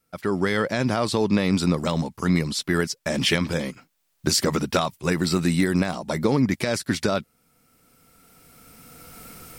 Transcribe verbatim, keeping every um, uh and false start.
after rare and household names in the realm of premium spirits and champagne. Discover the top flavors of the year now by going to Caskers dot com.